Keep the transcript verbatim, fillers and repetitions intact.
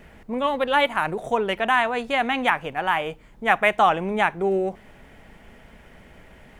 มึงก็ลองไปไล่ถามทุกคนเลยก็ได้ว่าเฮียแม่งอยากเห็นอะไรอยากไปต่อหรือมึงอยากดู